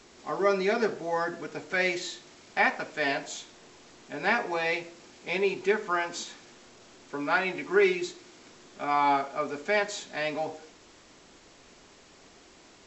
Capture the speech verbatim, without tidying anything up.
I'll run the other board with the face at the fence, and that way any difference from ninety degrees uh, of the fence angle